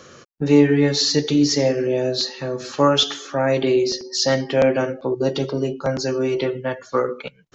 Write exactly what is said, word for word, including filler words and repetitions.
Various cities areas have First Fridays centered on politically conservative networking.